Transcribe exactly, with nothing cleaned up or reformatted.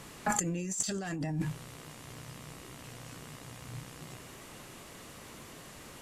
the news to London.